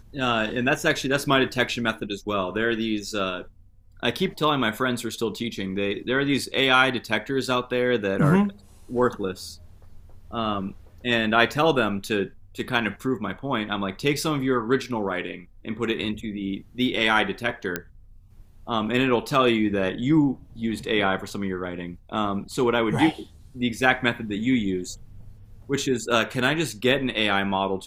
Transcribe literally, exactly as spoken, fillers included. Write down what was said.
Uh, and that's actually, that's my detection method as well. There are these, uh, I keep telling my friends who are still teaching, they, there are these A I detectors out there that mm-hmm. are worthless. Um, and I tell them to, to kind of prove my point. I'm like, take some of your original writing and put it into the, the A I detector. Um, and it'll tell you that you used A I for some of your writing. Um, so what I would right. do, the exact method that you used, which is, uh, can I just get an A I model to